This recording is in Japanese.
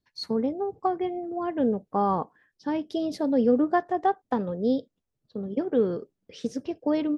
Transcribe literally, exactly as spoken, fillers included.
それのおかげもあるのか、最近その夜型だったのに、その夜、日付超える